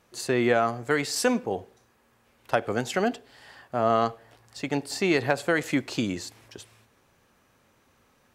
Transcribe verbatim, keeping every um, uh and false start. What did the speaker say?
It's a uh, very simple type of instrument. Uh, so you can see it has very few keys. Just